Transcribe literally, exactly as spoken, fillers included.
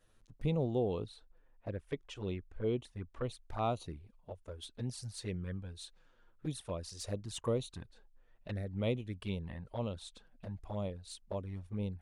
The penal laws had effectually purged the oppressed party of those insincere members whose vices had disgraced it, and had made it again an honest and pious body of men.